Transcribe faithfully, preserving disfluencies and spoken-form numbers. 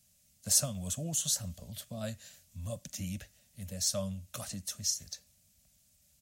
The song was also sampled by Mobb Deep in their song Got It Twisted.